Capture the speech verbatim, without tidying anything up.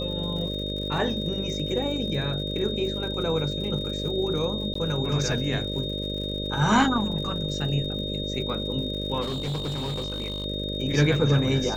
Al, ni siquiera ella, creo que hizo una colaboración, y no estoy seguro, con Aurora. Con Rosalía. Ah, con Rosalía también. Sí, cuando un, por un tiempo escuchamos Rosalía. Y creo que fue con ella.